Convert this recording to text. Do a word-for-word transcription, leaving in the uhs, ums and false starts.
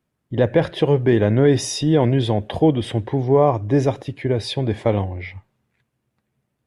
Il a perturbé la noétie en usant trop de son pouvoir désarticulation des phalanges.